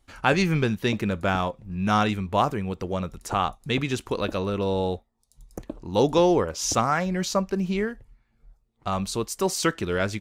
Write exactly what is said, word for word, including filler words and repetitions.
I've even been thinking about not even bothering with the one at the top. Maybe just put like a little logo or a sign or something here. Um, so it's still circular, as you